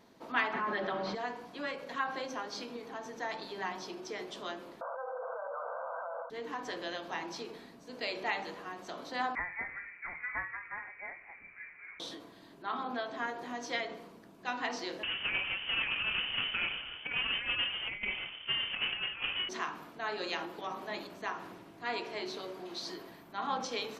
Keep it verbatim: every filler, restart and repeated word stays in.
卖他的东西，他因为他非常幸运，他是在宜兰行健村，所以他整个的环境是可以带着他走，所以他是，然后呢，他他现在刚开始有场，那有阳光，那一仗他也可以说故事，然后前一次。